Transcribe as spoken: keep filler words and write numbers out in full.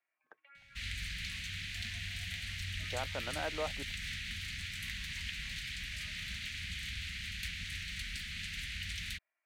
انت عارفه ان انا قاعد لوحدي.